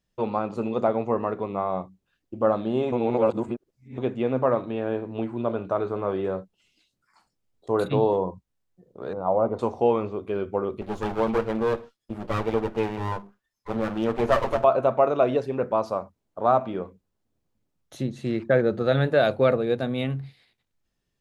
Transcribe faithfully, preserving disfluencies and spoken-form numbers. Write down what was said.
más, entonces nunca te vas a conformar con nada. Y para mí, con uno para tu fin, lo que tiene para mí es muy fundamental eso en la vida, sobre Sí, todo eh, ahora que sos joven, so- que, por, que yo soy joven, por ejemplo, disfrutar de lo que te digo con mi amigo, que esta, esta, pa- esta parte de la vida siempre pasa rápido. sí, sí, exacto, totalmente de acuerdo. Yo también.